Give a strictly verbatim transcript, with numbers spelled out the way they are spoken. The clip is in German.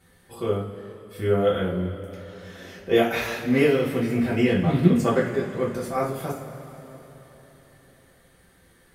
Woche für ähm, ja, mehrere von diesen Kanälen macht. Mhm. Und zwar, und das war so fast